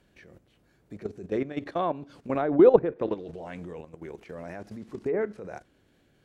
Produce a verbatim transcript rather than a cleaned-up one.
insurance. Because the day may come when I will hit the little blind girl in the wheelchair, and I have to be prepared for that.